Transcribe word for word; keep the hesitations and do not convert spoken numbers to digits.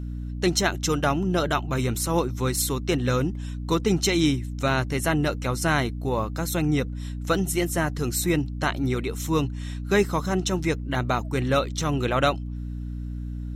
Tình trạng trốn đóng nợ đọng bảo hiểm xã hội với số tiền lớn, cố tình chây ỳ và thời gian nợ kéo dài của các doanh nghiệp vẫn diễn ra thường xuyên tại nhiều địa phương, gây khó khăn trong việc đảm bảo quyền lợi cho người lao động.